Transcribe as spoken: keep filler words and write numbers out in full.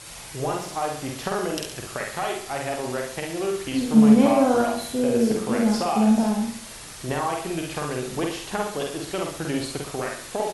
Once I've determined the correct height, I have a rectangular piece for my top rail that is the correct size. Now I can determine which template is going to produce the correct profile.